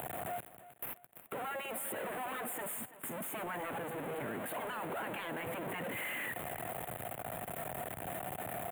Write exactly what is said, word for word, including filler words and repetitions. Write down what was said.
Who needs, who wants to see what happens with the hearings? Although, again, I think that